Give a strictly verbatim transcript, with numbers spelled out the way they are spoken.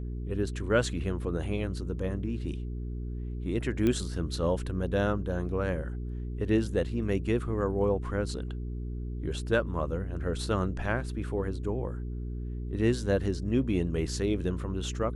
It is to rescue him from the hands of the banditti. He introduces himself to Madame Danglars. It is that he may give her a royal present. Your stepmother and her son pass before his door. It is that his Nubian may save them from destruction.